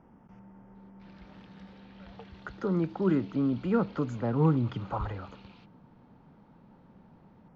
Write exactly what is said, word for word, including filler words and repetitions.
Кто не курит и не пьет, тот здоровеньким помрет.